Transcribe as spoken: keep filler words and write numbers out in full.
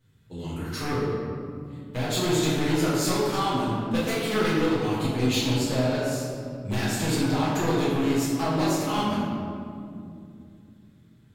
Longer true. Bachelor's degrees are so common that they carry little occupational status. Master's and doctoral degrees are less common.